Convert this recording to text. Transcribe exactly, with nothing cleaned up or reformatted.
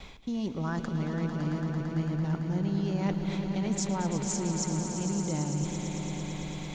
He ain't like a married man with me about money yet, and it's liable to seize him any day.